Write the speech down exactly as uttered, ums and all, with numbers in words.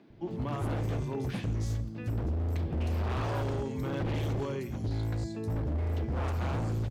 My devotion, how many ways